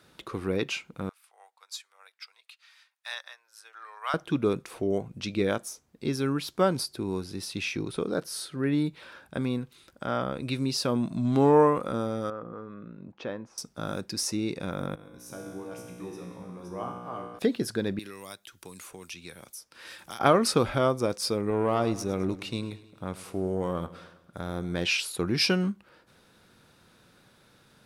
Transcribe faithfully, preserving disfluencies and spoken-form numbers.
coverage uh, for consumer electronic, and, and the LoRa two point four gigahertz is a response to this issue. So that's really, I mean, uh, give me some more uh, chance uh, to see uh, sidewalk based on, on LoRa. I think it's going to be LoRa two point four gigahertz. I also heard that uh, LoRa is uh, looking uh, for uh, mesh solution.